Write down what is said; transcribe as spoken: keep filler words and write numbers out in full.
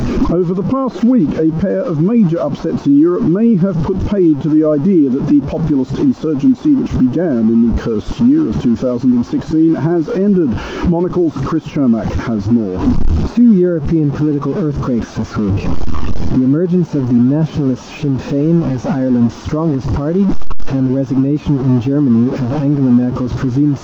Over the past week, a pair of major upsets in Europe may have put paid to the idea that the populist insurgency which began in the cursed year of two thousand sixteen has ended. Monocle's Chris Chermak has more. Two European political earthquakes this week. The emergence of the nationalist Sinn Féin as Ireland's strongest party, and resignation in Germany of Angela Merkel's presumed